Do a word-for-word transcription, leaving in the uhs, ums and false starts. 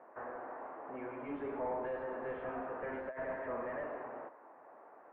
You usually hold this position for thirty seconds to a minute.